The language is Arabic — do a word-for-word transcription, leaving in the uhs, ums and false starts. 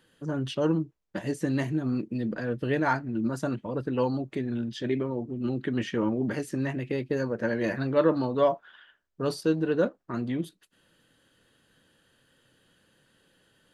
مثلا شرم، بحيث ان احنا م- نبقى في غنى عن مثلا الحوارات اللي هو ممكن الشاليه يبقى موجود ممكن مش يبقى موجود، بحيث ان احنا كده كده نبقى تمام. يعني احنا نجرب موضوع راس سدر ده عند يوسف.